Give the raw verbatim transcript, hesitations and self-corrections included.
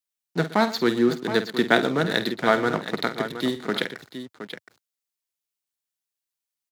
The funds were used in the development and deployment of productivity projects.